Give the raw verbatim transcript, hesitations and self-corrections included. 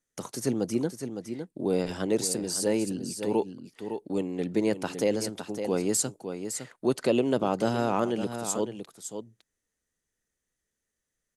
تخطيط المدينة المدينة وهنرسم ازاي الطرق الطرق وان البنية التحتية لازم تكون كويسة كويسة واتكلمنا بعدها عن الاقتصاد الاقتصاد